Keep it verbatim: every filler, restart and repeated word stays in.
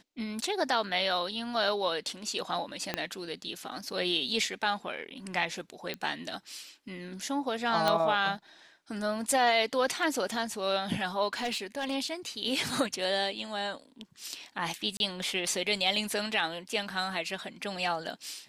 嗯，这个倒没有，因为我挺喜欢我们现在住的地方，所以一时半会儿应该是不会搬的。嗯，生活上的话，啊，可能再多探索探索，然后开始锻炼身体。我觉得，因为，哎，毕竟是随着年龄增长，健康还是很重要的。